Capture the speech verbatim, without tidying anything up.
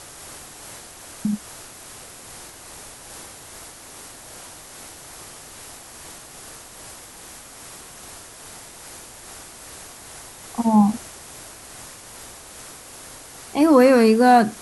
哦，哎，我有一个